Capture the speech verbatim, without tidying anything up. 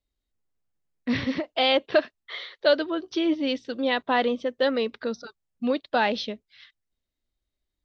É, to- todo mundo diz isso, minha aparência também, porque eu sou muito baixa.